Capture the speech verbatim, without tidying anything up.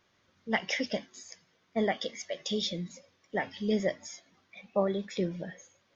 like crickets, and like expectations, like lizards and polycluvers.